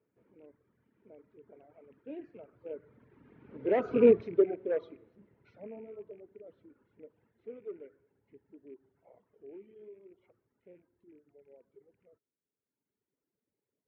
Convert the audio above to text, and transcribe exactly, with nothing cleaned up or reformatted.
なんていうかな、あのベースなんですね。グラスルーツデモクラシーですね。草の根のデモクラシーですね。それでね、結局、あこういう発展っていうものはデモクラシー